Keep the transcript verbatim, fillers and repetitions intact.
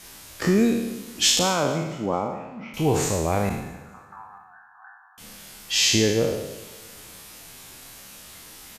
que está habituado, estou a falar em chega